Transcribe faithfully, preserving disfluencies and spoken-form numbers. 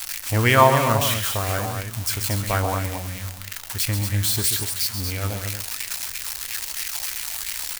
May we all in mercy cry and took him by one, retaining him sisters in the other.